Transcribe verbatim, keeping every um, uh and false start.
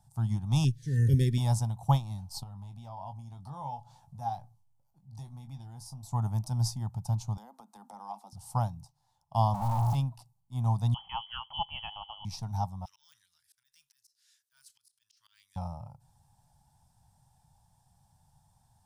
for you to meet, sure. but maybe as an acquaintance, or maybe I'll, I'll meet a girl that there, maybe there is some sort of intimacy or potential there, but they're better off as a friend. Um, and I think, you know, then you, you shouldn't have them at all in your life. And I think that's, that's what's been trying, uh,